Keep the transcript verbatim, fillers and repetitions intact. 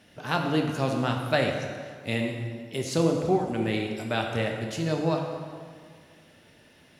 I believe because of my faith, and it's so important to me about that. But you know what?